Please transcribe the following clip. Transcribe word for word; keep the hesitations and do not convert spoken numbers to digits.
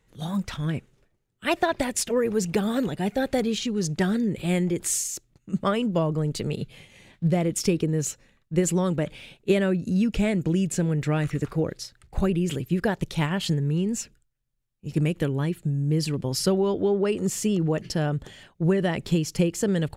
long time. I thought that story was gone. Like, I thought that issue was done, and it's mind-boggling to me that it's taken this this long. But, you know, you can bleed someone dry through the courts quite easily. If you've got the cash and the means, you can make their life miserable. So we'll we'll wait and see what um, where that case takes them. And, of